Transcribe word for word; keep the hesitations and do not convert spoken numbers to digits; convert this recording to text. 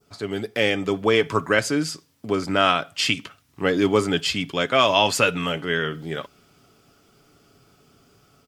And, and the way it progresses was not cheap, right? It wasn't a cheap, like, oh, all of a sudden, like, they're, you know.